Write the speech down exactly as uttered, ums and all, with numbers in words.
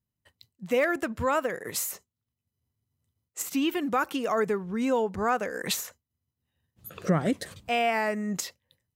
They're the brothers. Steve and Bucky are the real brothers. Right. And